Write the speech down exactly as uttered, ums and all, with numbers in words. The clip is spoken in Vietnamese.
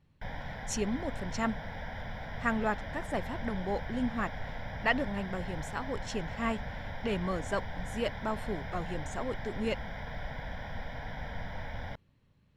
chiếm một phần trăm. Hàng loạt các giải pháp đồng bộ, linh hoạt đã được ngành bảo hiểm xã hội triển khai để mở rộng diện bao phủ bảo hiểm xã hội tự nguyện.